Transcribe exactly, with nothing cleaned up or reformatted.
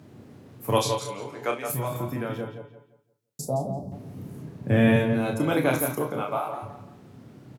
verrassend genoeg. Ik had niet verwacht dat hij daar zou staan. En uh, toen ben ik eigenlijk vertrokken naar Bali.